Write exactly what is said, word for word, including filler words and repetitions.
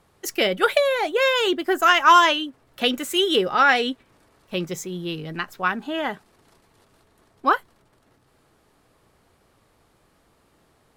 It's good. You're here. Yay. Because I, I came to see you. I came to see you. And that's why I'm here. What?